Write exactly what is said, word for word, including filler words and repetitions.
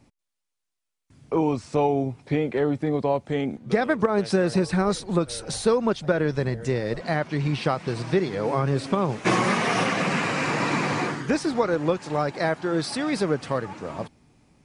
It was so pink. Everything was all pink. Gavin Bryan says his house looks so much better than it did after he shot this video on his phone. This is what it looked like after a series of retardant drops.